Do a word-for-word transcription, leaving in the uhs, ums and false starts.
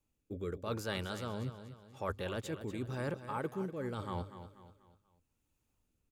उगडपाक जायना जावन हॉटेलाच्या कुडीभायर आडकून पडलां हांव.